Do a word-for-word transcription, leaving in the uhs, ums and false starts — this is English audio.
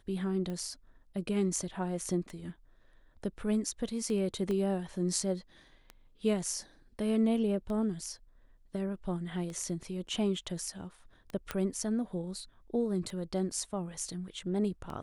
behind us, again said Hyacinthia. The prince put his ear to the earth and said, Yes, they are nearly upon us. Thereupon Hyacinthia changed herself, the prince and the horse, all into a dense forest in which many paths